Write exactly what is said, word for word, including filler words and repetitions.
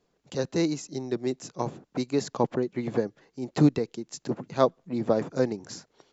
Cathay is in the midst of biggest corporate revamp in two decades to help revive earnings.